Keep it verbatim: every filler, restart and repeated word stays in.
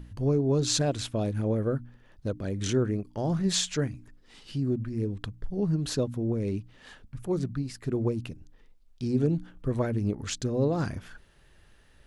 Boy was satisfied, however, that by exerting all his strength he would be able to pull himself away before the beast could awaken, even providing it were still alive.